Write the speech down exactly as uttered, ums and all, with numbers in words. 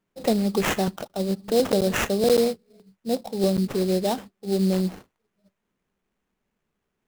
gufatanya gushaka abatoza bashoboye no kubongerera ubumenyi